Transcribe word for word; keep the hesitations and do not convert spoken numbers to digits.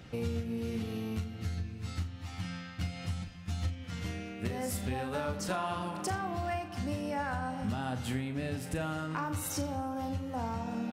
This pillow talk, don't wake me up. My dream is done, I'm still in love.